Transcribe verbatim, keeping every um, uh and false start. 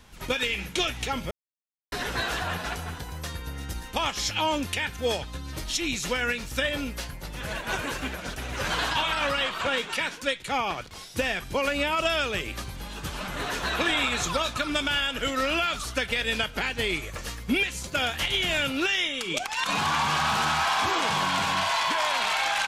but in good company. Posh on catwalk, she's wearing thin. R A play Catholic card, they're pulling out early. Please welcome the man who loves to get in a paddy, Mister Ian Lee.